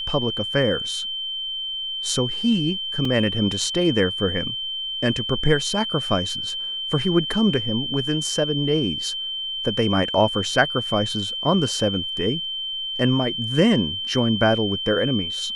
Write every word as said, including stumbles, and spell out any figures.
public affairs. So he commanded him to stay there for him, and to prepare sacrifices, for he would come to him within seven days, that they might offer sacrifices on the seventh day, and might then join battle with their enemies.